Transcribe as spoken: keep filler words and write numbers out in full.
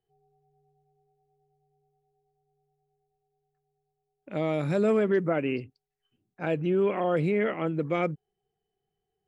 Uh, hello, everybody. And you are here on the Bob